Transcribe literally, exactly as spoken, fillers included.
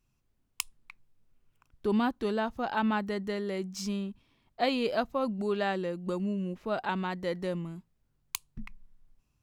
Tomato la ƒe amadede le dzĩe eye eƒe gbo la le gbemumu ƒe amadede me.